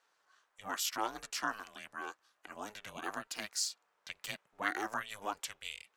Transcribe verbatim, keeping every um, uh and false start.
You are strong and determined, Libra, and willing to do whatever it takes to get wherever you want to be.